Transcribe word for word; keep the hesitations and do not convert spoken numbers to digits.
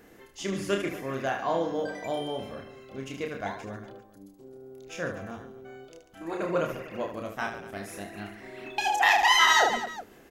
She was looking for that all, all over. Would you give it back to her? Sure, why not? I wonder what, if, what would have happened if I said no.